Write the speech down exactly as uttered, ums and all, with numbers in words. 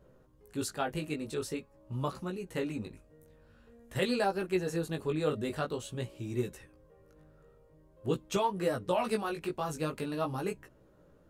कि उस काठी के नीचे उसे एक मखमली थैली मिली। थैली लाकर के जैसे उसने खोली और देखा तो उसमें हीरे थे। वो चौंक गया, दौड़ के मालिक के पास गया और कहने लगा, मालिक